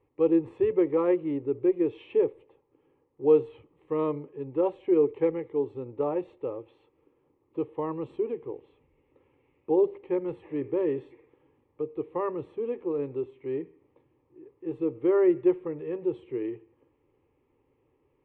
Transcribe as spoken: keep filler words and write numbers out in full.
But in Ciba-Geigy, the biggest shift was from industrial chemicals and dyestuffs to pharmaceuticals, both chemistry-based, but the pharmaceutical industry is a very different industry